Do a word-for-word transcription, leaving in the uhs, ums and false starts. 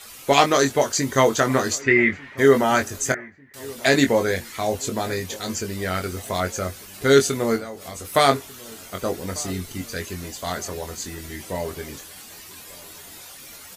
But I'm not his boxing coach, I'm not his team. Who am I to tell anybody how to manage Anthony Yarde as a fighter? Personally, though, as a fan, I don't want to see him keep taking these fights. I want to see him move forward in his